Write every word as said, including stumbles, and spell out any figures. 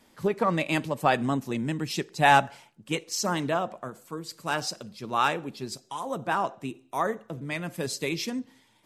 Click on the Amplified Monthly Membership tab. Get signed up. Our first class of July, which is all about the art of manifestation.